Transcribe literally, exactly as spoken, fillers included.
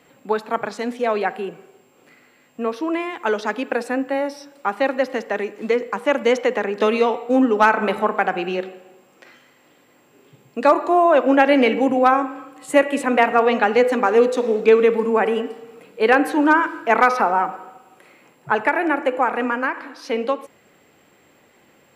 vuestra presencia hoy aquí. Nos une a los aquí presentes hacer de este, de, hacer de este territorio un lugar mejor para vivir. Gaurko egunaren helburua, zerk izan behar dauen galdetzen badeutxogu geure buruari, erantzuna erraza da. Alkarren arteko harremanak sendotzen